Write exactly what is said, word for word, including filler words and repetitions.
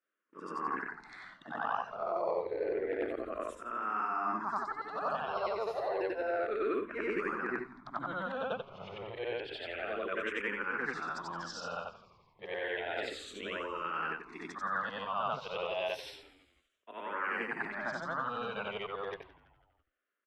Very nice. So that's all right.